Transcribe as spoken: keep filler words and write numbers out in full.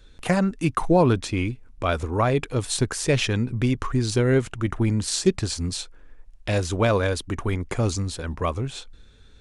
Can equality by the right of succession be preserved between citizens as well as between cousins and brothers?